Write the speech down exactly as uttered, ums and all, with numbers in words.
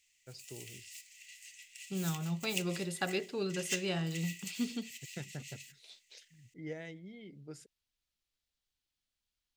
das torres. Não, não conheço. Vou querer saber tudo dessa viagem. E aí, você